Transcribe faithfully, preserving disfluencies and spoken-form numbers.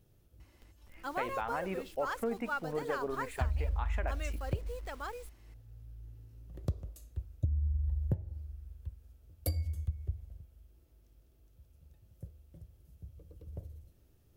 তাই বাঙালির অর্থনৈতিক পুনর্জাগরণের স্বার্থে আশা রাখছি